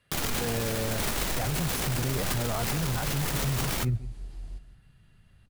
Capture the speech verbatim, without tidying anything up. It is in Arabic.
يعني مثلا في اسكندريه احنا لو عدينا بنعدي ممكن نروح فين؟